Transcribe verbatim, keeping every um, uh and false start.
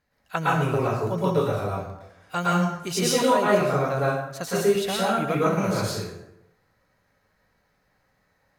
आंनि गलाखौ बन्द दाखालाम। आं एसेल' आय खालामग्रा सासे फिसा बिबान मावग्रासो।